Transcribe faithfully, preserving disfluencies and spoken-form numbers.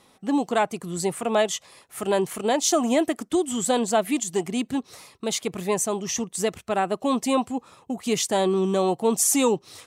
democrático dos enfermeiros, Fernando Fernandes salienta que todos os anos há vírus da gripe, mas que a prevenção dos surtos é preparada com tempo, o que este ano não aconteceu.